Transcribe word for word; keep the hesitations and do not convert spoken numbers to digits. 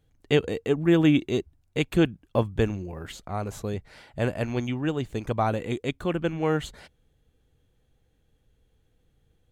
it it really it it could have been worse, honestly. And and when you really think about it, it, it could have been worse.